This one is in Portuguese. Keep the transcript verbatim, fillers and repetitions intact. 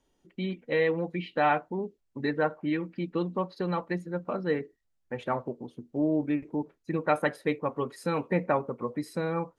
que é um obstáculo, um desafio que todo profissional precisa fazer. Prestar um concurso público, se não está satisfeito com a profissão, tentar outra profissão,